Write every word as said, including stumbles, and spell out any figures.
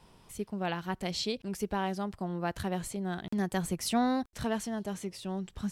c'est qu'on va la rattacher. Donc c'est par exemple quand on va traverser une, une intersection. Traverser une intersection,